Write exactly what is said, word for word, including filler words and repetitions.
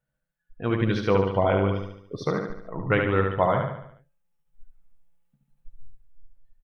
And we can just go apply with, sorry, a regular apply.